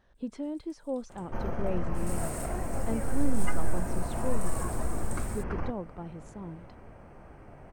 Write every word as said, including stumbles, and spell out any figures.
He turned his horse out to graze in the meadow, and threw himself on some straw he picked, with the dog by his side.